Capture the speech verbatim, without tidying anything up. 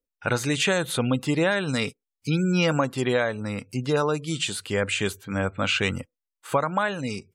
различаются материальные и нематериальные идеологические общественные отношения. Формальные